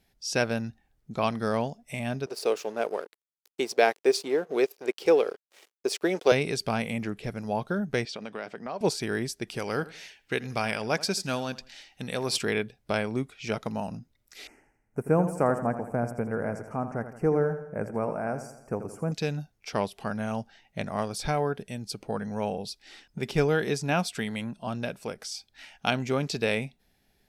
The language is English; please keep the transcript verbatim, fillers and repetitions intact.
seven. Gone Girl and The Social Network. He's back this year with The Killer. The screenplay is by Andrew Kevin Walker, based on the graphic novel series The Killer, written by Alexis Nolant and illustrated by Luc Jacquemont. The film stars Michael Fassbender as a contract killer, as well as Tilda Swinton, Charles Parnell, and Arliss Howard in supporting roles. The Killer is now streaming on Netflix. I'm joined today